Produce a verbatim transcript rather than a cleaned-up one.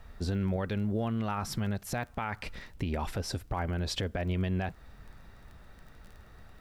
In more than one last-minute setback, the office of Prime Minister Benjamin Netanyahu